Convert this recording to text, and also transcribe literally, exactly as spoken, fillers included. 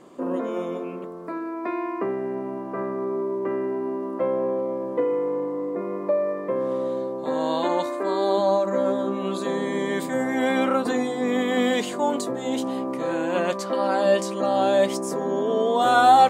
Mich geteilt leicht zu ertragen.